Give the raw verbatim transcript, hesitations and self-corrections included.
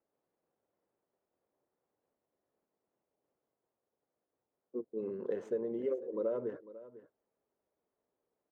Hı hı. E, senin iyi o zaman abi.